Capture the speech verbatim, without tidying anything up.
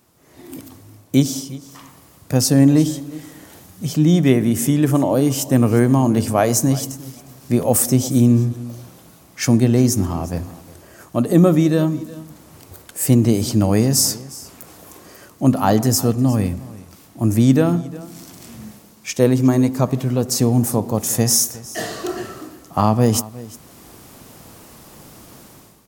Ich persönlich, ich liebe wie viele von euch den Römer und ich weiß nicht, wie oft ich ihn schon gelesen habe. Und immer wieder finde ich Neues und Altes wird neu. Und wieder stelle ich meine Kapitulation vor Gott fest, aber ich